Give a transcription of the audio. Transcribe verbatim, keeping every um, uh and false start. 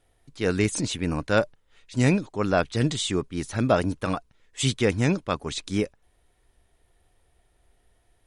제 레슨 시비노다 냥 골랍 전지 시오비 삼박니 땅 쉬게 냥 바고시기